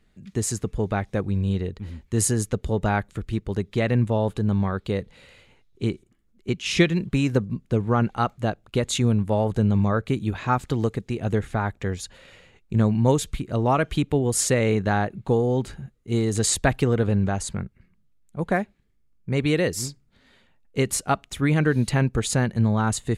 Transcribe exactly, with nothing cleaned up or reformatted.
this is the pullback that we needed. Mm-hmm. This is the pullback for people to get involved in the market. It it shouldn't be the the run up that gets you involved in the market. You have to look at the other factors. You know, most pe- a lot of people will say that gold is a speculative investment. Okay, maybe it is. Mm-hmm. It's up three hundred ten percent in the last